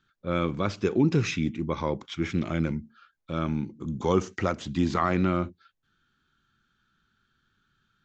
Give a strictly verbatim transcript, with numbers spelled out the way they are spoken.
äh, was der Unterschied überhaupt zwischen einem ähm, Golfplatzdesigner